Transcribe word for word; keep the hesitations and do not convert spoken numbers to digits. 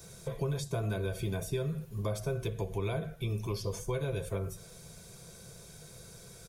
Un estándar de afinación bastante popular incluso fuera de Francia.